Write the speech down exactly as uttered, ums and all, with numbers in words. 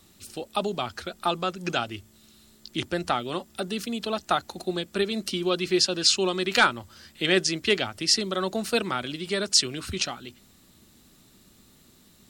Abu Bakr al-Baghdadi. Il Pentagono ha definito l'attacco come preventivo a difesa del suolo americano e i mezzi impiegati sembrano confermare le dichiarazioni ufficiali.